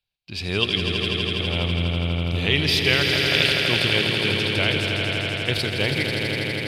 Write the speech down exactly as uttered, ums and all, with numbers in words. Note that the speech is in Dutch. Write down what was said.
Het is heel uniek. Um, de hele sterke eigen culturele identiteit heeft er denk ik